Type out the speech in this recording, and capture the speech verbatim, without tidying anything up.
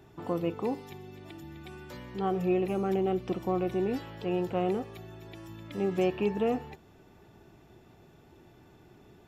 ಹಾಕ್ಕೊಳ್ಬೇಕು. ನಾನು ಹೀಳಿಗೆ ಮಣ್ಣಿನಲ್ಲಿ ತುರ್ಕೊಂಡಿದ್ದೀನಿ ತೆಂಗಿನಕಾಯಿನ. ನೀವು ಬೇಕಿದ್ದರೆ